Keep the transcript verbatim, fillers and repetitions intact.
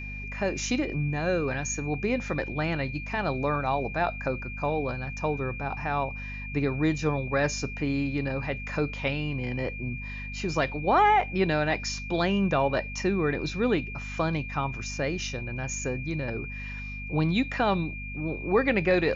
Coke. She didn't know. And I said, well, being from Atlanta, you kind of learn all about Coca-Cola. And I told her about how the original recipe, you know, had cocaine in it. And she was like, what? You know, and I explained all that to her. And it was really a funny conversation. And I said, you know, when you come, we're going to go to